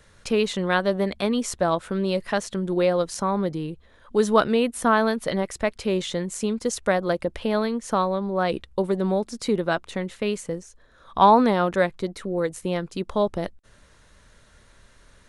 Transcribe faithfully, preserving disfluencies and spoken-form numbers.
rather than any spell from the accustomed wail of psalmody, was what made silence and expectation seem to spread like a paling, solemn light over the multitude of upturned faces, all now directed towards the empty pulpit.